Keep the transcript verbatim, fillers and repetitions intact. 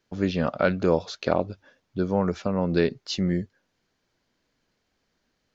le Norvégien Haldor Skard devant le Finlandais Teemu